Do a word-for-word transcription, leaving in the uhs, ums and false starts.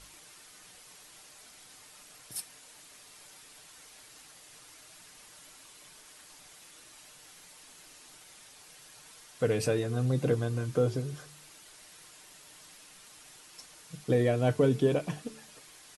Pero esa Diana es muy tremenda, entonces le gana a cualquiera.